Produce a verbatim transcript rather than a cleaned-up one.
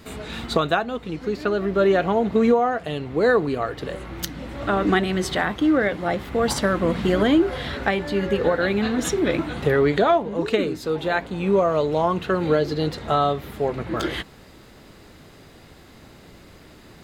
So on that note, can you please tell everybody at home who you are and where we are today? Uh, my name is Jackie. We're at Life Force Herbal Healing. I do the ordering and receiving. There we go. Okay, so Jackie, you are a long-term resident of Fort McMurray.